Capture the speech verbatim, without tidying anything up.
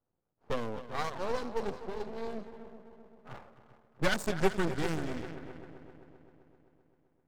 So uh, all I'm going to show you, that's a different game.